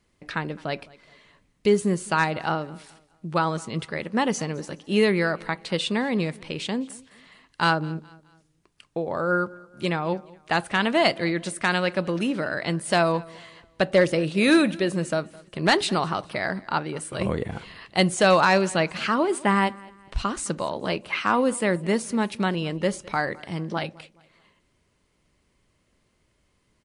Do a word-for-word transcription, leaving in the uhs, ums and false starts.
kind of like business side of wellness and integrative medicine. It was like either you're a practitioner and you have patients, um, or, you know, that's kind of it, or you're just kind of like a believer. And so, but there's a huge business of conventional healthcare, obviously. Oh, yeah. And so I was like, how is that possible? Like, how is there this much money in this part? And like,